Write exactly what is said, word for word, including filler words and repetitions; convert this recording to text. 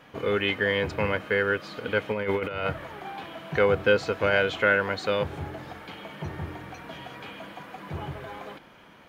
O D green. It's one of my favorites. I definitely would uh, go with this if I had a Strider myself.